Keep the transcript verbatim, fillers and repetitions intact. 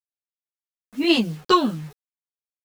运动